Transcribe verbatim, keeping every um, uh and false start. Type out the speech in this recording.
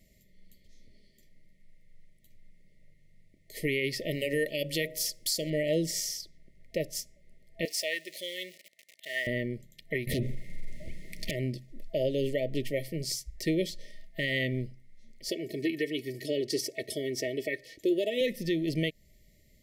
create another object somewhere else that's outside the coin, um, or you could, and all those objects reference to it, um, something completely different. You can call it just a coin sound effect. But what I like to do is make